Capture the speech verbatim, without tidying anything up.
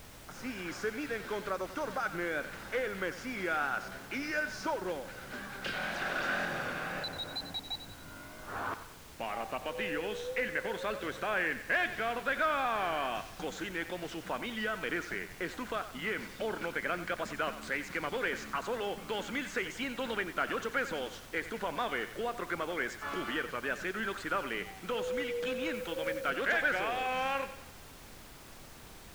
Sí, se miden contra doctor Wagner, el Mesías y el Zorro. Para tapatíos, el mejor salto está en Edgar Degas. Cocine como su familia merece. Estufa I E M, horno de gran capacidad, seis quemadores a solo dos mil seiscientos noventa y ocho pesos. Estufa Mave, cuatro quemadores, cubierta de acero inoxidable, dos mil quinientos noventa y ocho pesos.